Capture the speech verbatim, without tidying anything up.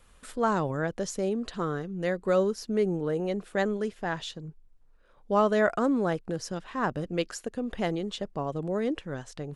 flower at the same time their growths mingling in friendly fashion, while their unlikeness of habit makes the companionship all the more interesting.